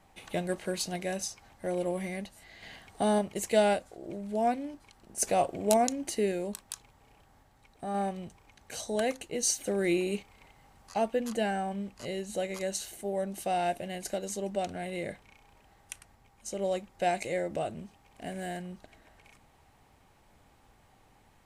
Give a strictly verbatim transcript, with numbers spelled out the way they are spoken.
younger person, I guess, her little hand. Um, it's got one, it's got one, two, um, click is three, up and down is, like, I guess, four and five, and then it's got this little button right here. This little, like, back arrow button, and then